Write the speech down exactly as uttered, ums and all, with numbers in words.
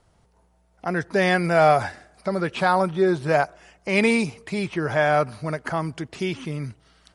I understand uh, some of the challenges that any teacher had when it comes to teaching